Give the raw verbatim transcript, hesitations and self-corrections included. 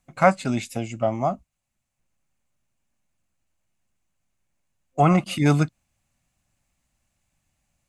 Kaç yıl iş tecrüben var? on iki yıllık